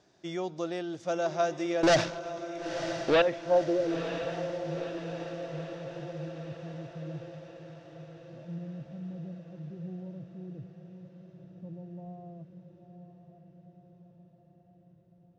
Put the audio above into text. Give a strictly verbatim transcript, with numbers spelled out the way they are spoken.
يضلل فلا هادي له وأشهد أن